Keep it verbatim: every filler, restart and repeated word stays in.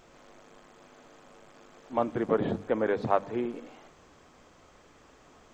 मंत्रिपरिषद के मेरे साथी,